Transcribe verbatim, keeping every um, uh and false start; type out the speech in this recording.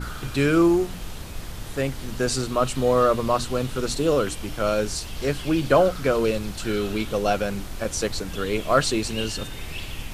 I do think that this is much more of a must-win for the Steelers, because if we don't go into Week eleven at six and three, our season is